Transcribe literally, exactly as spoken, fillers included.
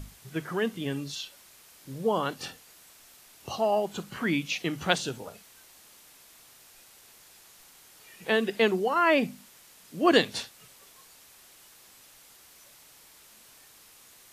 the Corinthians want Paul to preach impressively. And, and why wouldn't